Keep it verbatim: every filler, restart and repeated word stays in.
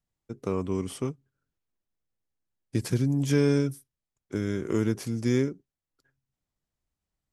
daha doğrusu. Yeterince e, öğretildiği